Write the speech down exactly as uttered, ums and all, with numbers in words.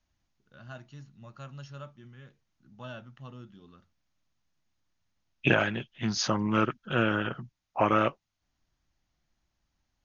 Herkes makarna şarap yemeye baya bir para ödüyorlar. Yani insanlar e, para